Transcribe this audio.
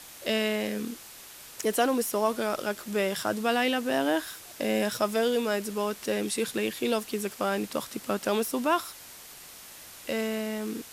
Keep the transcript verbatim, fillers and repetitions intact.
יצאנו מסורוקה רק באחד בלילה בערך. החבר עם האצבעות המשיך לאיכילוב, כי זה כבר היה ניתוח טיפה יותר מסובך.